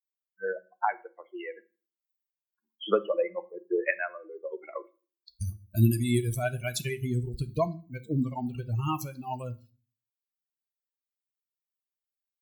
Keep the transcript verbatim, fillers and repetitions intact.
uh, uit te fageren. Zodat je alleen nog met de N L Alert overhoudt. Ja, en dan heb je hier de veiligheidsregio Rotterdam met onder andere de haven en alle